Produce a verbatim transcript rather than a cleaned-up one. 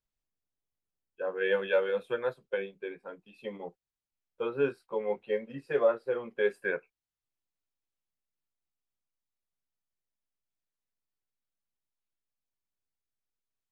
Ya veo, ya veo, suena súper interesantísimo. Entonces, como quien dice, va a ser un tester.